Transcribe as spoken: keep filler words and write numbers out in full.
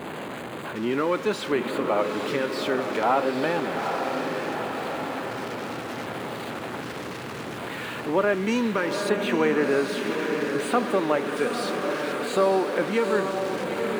And you know what this week's about. You can't serve God and mammon. And what I mean by situated is, is something like this. So have you ever